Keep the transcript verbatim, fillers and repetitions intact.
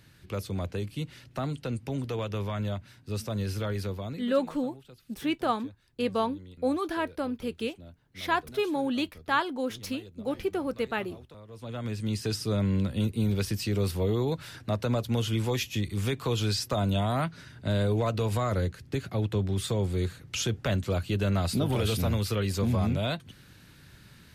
Placu Matejki. Tam ten punkt doładowania zostanie zrealizowany. লঘু, ধৃতম এবং অনুধার্তম থেকে সাতটি মৌলিক তাল গোষ্ঠী গঠিত হতে পারে. Rozmawiamy z Ministerstwem Inwestycji i Rozwoju na temat możliwości wykorzystania e, ładowarek tych autobusowych przy pętlach jedenastu, no które zostaną zrealizowane. Mm-hmm.